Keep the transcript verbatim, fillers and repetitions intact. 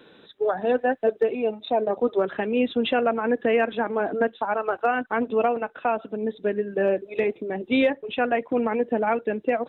الاسبوع هذا مبدئيا ان شاء الله غدوه الخميس، وان شاء الله معناتها يرجع مدفع رمضان عنده رونق خاص بالنسبه للولايه المهديه، وان شاء الله يكون معناتها العوده نتاعو